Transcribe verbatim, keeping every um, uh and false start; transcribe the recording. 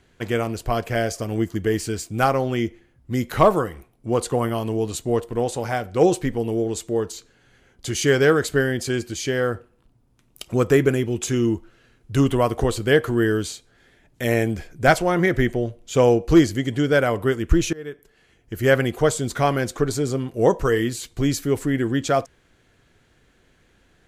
I get on this podcast on a weekly basis, not only me covering what's going on in the world of sports, but also have those people in the world of sports to share their experiences, to share what they've been able to do throughout the course of their careers. And that's why I'm here, people. So please, if you could do that, I would greatly appreciate it. If you have any questions, comments, criticism, or praise, please feel free to reach out.